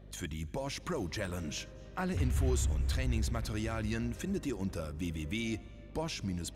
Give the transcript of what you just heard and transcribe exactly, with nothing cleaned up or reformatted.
für die Bosch Pro Challenge. Alle Infos und Trainingsmaterialien findet ihr unter w w w punkt bosch Bindestrich